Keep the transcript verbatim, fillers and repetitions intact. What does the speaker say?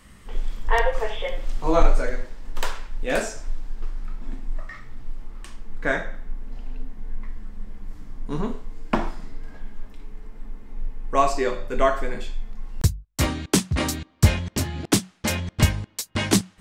I have a question. Hold on a second. Yes? Okay. Mm-hmm. Raw steel, the dark finish.